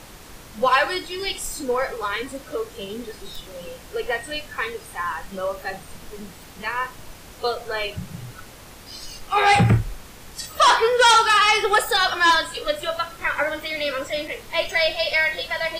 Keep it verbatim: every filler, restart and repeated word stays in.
Why would you, like, snort lines of cocaine just straight? Like, that's, like, kind of sad. No offense to that. But, like... Alright! Let's fucking go, guys! What's up? I'm Alex. Let's do a fucking count. Everyone say your name. I'm saying your name. Hey, Trey. Hey, Aaron. Hey, Feather. Hey,